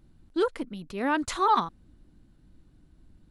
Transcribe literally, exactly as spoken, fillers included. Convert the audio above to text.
Look at me, dear, I'm Tom.